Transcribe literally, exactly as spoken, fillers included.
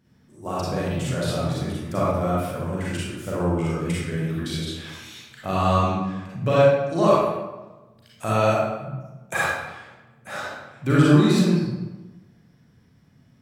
Lots of bad interest, obviously, as we talked about, federal interest, Federal Reserve interest rate increases. Um, but look, uh, there's a reason